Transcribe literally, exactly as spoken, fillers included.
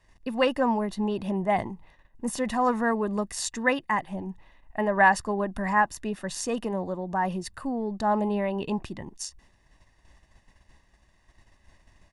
If Wakem were to meet him then, Mister Tulliver would look straight at him, and the rascal would perhaps be forsaken a little by his cool, domineering impudence.